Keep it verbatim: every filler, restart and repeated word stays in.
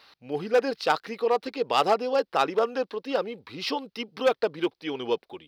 মহিলাদের চাকরি করা থেকে বাধা দেওয়ায় তালিবানদের প্রতি আমি ভীষণ তীব্র একটা বিরক্তি অনুভব করি।